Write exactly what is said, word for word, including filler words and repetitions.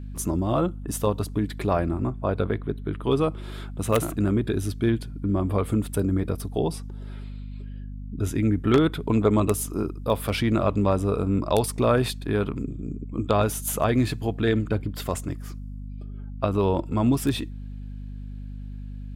Ganz normal ist dort das Bild kleiner, ne? Weiter weg wird das Bild größer. Das heißt, ja. in der Mitte ist das Bild in meinem Fall fünf Zentimeter zu groß. Das ist irgendwie blöd, und wenn man das äh, auf verschiedene Art und Weise ähm, ausgleicht, ja, und da ist das eigentliche Problem, da gibt es fast nichts. Also man muss sich